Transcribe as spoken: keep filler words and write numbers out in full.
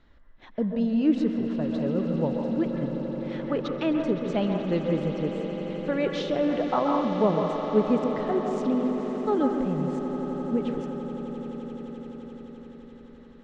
A beautiful photo of Walt Whitman, which entertained the visitors, for it showed old Walt with his coat sleeve full of pins, which was